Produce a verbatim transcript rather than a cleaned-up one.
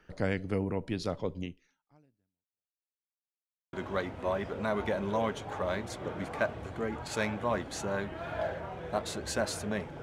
taka jak w Europie Zachodniej. A great vibe, but now we're getting larger crowds, but we've kept the great same vibe, so that's success to me.